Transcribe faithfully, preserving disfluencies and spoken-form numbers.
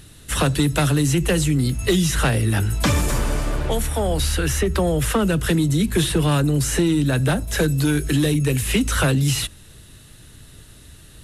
frappé par les États-Unis et Israël. En France, c'est en fin d'après-midi que sera annoncée la date de l'Aïd el-Fitr à l'issue